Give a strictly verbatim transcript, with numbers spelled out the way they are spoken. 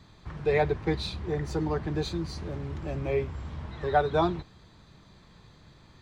They had to pitch in similar conditions, and, and they, they got it done.